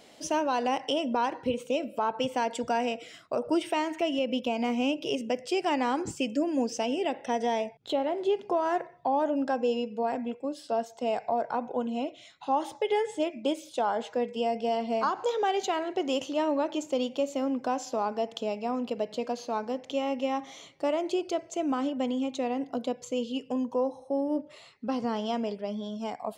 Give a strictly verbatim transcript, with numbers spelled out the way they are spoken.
मूसा वाला एक बार फिर से वापस आ चुका है और कुछ फैंस का ये भी कहना है कि इस बच्चे का नाम सिद्धू मूसा ही रखा जाए। चरणजीत कौर और उनका बेबी बॉय बिल्कुल स्वस्थ है और अब उन्हें हॉस्पिटल से डिस्चार्ज कर दिया गया है। आपने हमारे चैनल पे देख लिया होगा किस तरीके से उनका स्वागत किया गया, उनके बच्चे का स्वागत किया गया। करणजीत जब से माही बनी है चरण और जब से ही उनको खूब बधाइयाँ मिल रही हैं और